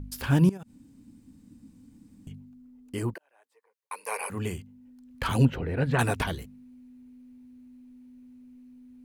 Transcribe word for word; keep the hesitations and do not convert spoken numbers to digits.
स्थानीय एउटा राज्यका कामदारहरूले ठाउँ छोडेर जान थाले।